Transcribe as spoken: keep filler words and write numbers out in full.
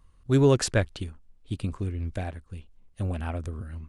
"We will expect you," he concluded emphatically, and went out of the room.